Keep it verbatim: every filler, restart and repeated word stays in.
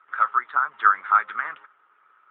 Recovery time during high demand.